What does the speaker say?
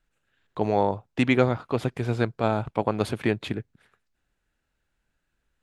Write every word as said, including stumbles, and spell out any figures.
como típicas cosas que se hacen para cuando hace frío en Chile.